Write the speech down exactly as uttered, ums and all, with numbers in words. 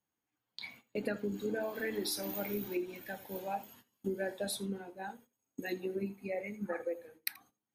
Eta kultura horren ezaugarri behinetako bat pluraltasuna da dañobeitiaren berbetan.